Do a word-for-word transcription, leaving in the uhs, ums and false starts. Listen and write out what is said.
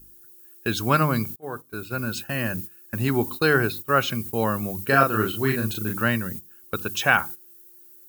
His winnowing fork is in his hand, and he will clear his threshing floor and will gather his wheat into the granary, but the chaff